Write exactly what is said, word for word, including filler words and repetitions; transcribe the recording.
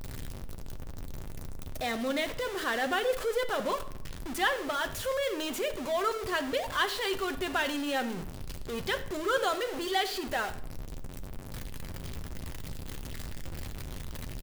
এমন একটা ভাড়া বাড়ি খুঁজে পাবো যার বাথরুমের মেঝে গরম থাকবে আশাই করতে পারিনি আমি। এটা পুরো দমে বিলাসিতা।